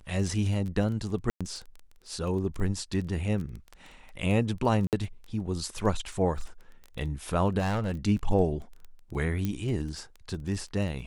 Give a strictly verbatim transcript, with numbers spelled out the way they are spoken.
As he had done to the prince, so the prince did to him, and blinded he was thrust forth, and fell down a deep hole, where he is to this day.